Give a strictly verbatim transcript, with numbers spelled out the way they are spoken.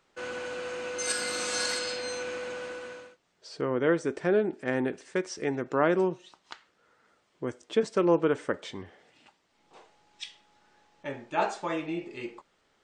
So there's the tenon, and it fits in the bridle with just a little bit of friction. And that's why you need a